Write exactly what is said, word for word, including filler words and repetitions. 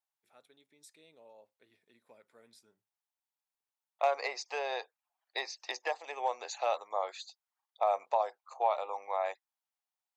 had when you've been skiing, or are you, are you quite prone to them? Um, it's the it's it's definitely the one that's hurt the most, um, by quite a long way.